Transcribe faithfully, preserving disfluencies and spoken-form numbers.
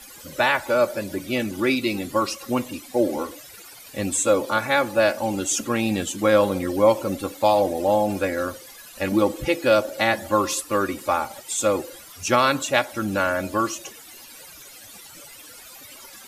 back up and begin reading in verse twenty-four. And so I have that on the screen as well, and you're welcome to follow along there. And we'll pick up at verse thirty-five. So John chapter nine, verse